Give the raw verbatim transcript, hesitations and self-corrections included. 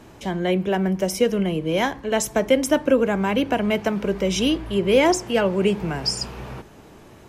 En la implementació d'una idea, les patents de programari permeten protegir idees i algoritmes.